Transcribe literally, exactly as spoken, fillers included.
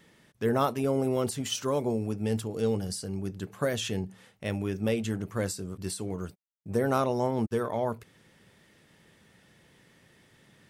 They're not the only ones who struggle with mental illness and with depression and with major depressive disorder. They're not alone. There are